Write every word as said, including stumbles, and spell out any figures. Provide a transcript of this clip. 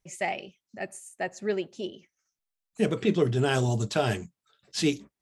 say. That's, that's really key. Yeah, but people are in denial all the time. See,